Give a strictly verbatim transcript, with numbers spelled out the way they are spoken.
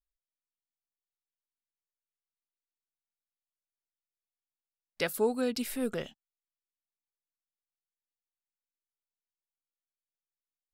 Der Vogel, die Vögel.